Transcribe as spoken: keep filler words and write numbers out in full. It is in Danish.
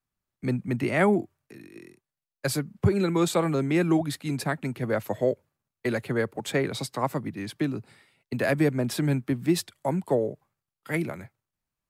men, men det er jo... Øh, altså, på en eller anden måde, så er der noget mere logisk i, en tackling kan være for hård, eller kan være brutal, og så straffer vi det i spillet, end der er ved, at man simpelthen bevidst omgår reglerne.